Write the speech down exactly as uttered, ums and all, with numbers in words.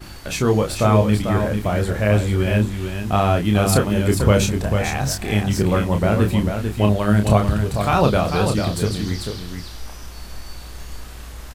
sure what style maybe your advisor has you in. Uh, you know, certainly a good question to ask, and you can learn more about it. If you want to learn and talk with Kyle about this, you can certainly reach